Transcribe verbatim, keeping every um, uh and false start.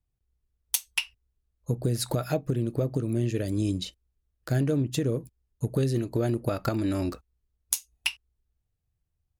Okwezi kwa April nikuba kurimu enjura nyingi kandi omu kiro okwezi nikuba nikwaka munonga.